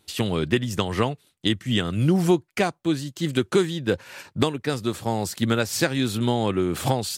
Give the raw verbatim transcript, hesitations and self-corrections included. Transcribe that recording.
d'Élise Dangean. Et puis un nouveau cas positif de Covid dans le quinze de France qui menace sérieusement le France